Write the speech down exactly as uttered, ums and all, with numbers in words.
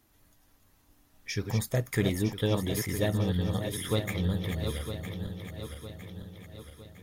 Je constate que les auteurs de ces amendements souhaitent les maintenir.